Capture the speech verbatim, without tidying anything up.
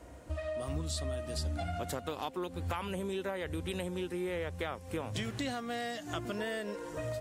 मामूल समय दे सका। अच्छा, तो आप लोग को काम नहीं मिल रहा है या ड्यूटी नहीं मिल रही है या क्या, क्यों? ड्यूटी हमें अपने